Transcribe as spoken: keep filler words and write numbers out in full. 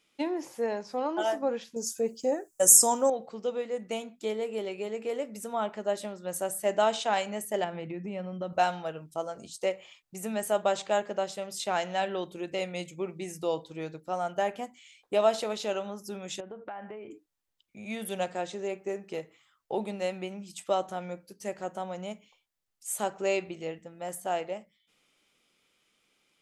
Ciddi misin? Sonra nasıl barıştınız peki? Ya sonra okulda böyle denk gele gele gele gele bizim arkadaşlarımız mesela Seda Şahin'e selam veriyordu, yanında ben varım falan, işte bizim mesela başka arkadaşlarımız Şahinlerle oturuyordu, e mecbur biz de oturuyorduk falan derken yavaş yavaş aramız yumuşadı. Ben de yüzüne karşı direkt dedim ki o günden benim hiçbir hatam yoktu, tek hatam hani saklayabilirdim vesaire.